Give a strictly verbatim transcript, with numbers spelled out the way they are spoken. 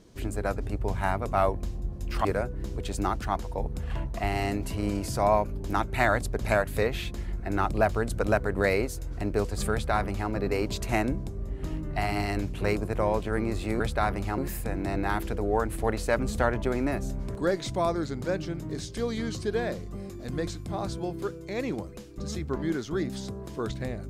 that other people have about which is not tropical, and he saw not parrots but parrotfish, and not leopards but leopard rays, and built his first diving helmet at age ten, and played with it all during his youth, first diving helmet, and then after the war in forty-seven started doing this. Greg's father's invention is still used today and makes it possible for anyone to see Bermuda's reefs firsthand.